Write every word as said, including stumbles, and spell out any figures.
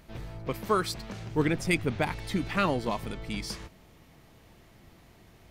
But first, we're going to take the back two panels off of the piece.